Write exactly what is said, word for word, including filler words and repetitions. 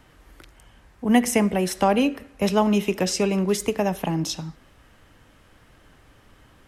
Un exemple històric és la unificació lingüística de França.